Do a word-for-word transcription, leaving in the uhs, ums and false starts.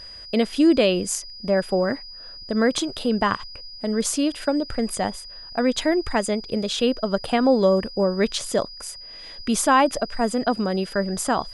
In a few days, therefore, the merchant came back and received from the princess a return present in the shape of a camel load or rich silks, besides a present of money for himself.